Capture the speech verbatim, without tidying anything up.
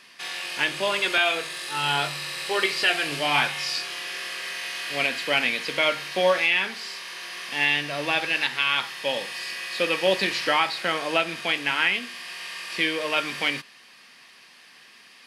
I'm pulling about uh, forty-seven watts when it's running. It's about four amps and eleven and a half volts. So the voltage drops from eleven point nine to eleven point five.